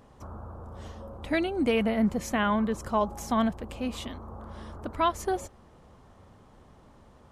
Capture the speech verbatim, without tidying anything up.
Turning data into sound is called sonification. The process